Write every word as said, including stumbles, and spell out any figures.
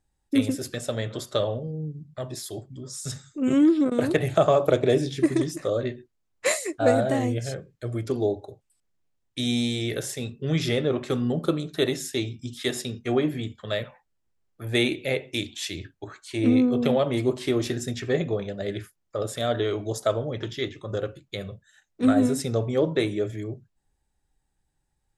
tem esses pensamentos tão absurdos para Uhum, criar, para criar esse tipo de história. Ai, verdade. é, é muito louco. E, assim, um gênero que eu nunca me interessei e que, assim, eu evito, né? Ver é It, porque eu tenho um Hum, amigo que hoje ele sente vergonha, né? Ele fala assim, olha, eu gostava muito de It quando eu era pequeno, mas, uhum. assim, não me odeia, viu?